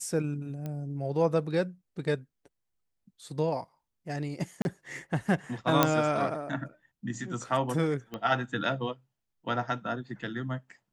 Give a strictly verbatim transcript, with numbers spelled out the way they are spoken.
ال- الموضوع ده بجد بجد صداع يعني. خلاص يا اسطى. انا نسيت كنت اصحابك وقعدة القهوة، ولا حد عارف يكلمك.